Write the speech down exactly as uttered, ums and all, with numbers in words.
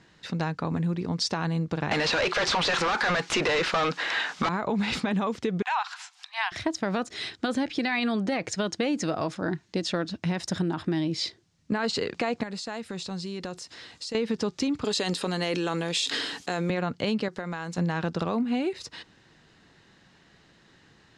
vandaan komen en hoe die ontstaan in het brein. En zo, ik werd soms echt wakker met het idee van, waarom heeft mijn hoofd dit bedacht? Ja, Getver, wat, wat heb je daarin ontdekt? Wat weten we over dit soort heftige nachtmerries? Nou, als je kijkt naar de cijfers, dan zie je dat zeven tot tien procent van de Nederlanders uh, meer dan één keer per maand een nare droom heeft.